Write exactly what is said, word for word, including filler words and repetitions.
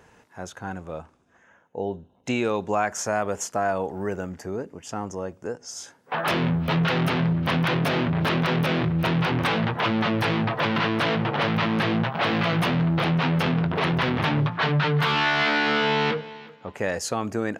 Has kind of a old Dio Black Sabbath style rhythm to it, which sounds like this. Okay, so I'm doing